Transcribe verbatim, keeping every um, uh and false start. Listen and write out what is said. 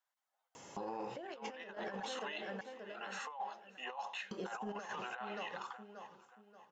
On voulait reconstruire la Fort York à l'embouchure de la rivière.